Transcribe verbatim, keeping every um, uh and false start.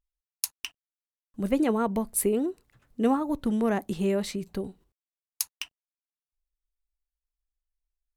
Muthenya wa Boxing ni wa gutumura iheo citu.